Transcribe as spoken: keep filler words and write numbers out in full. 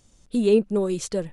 He ain't no Easter.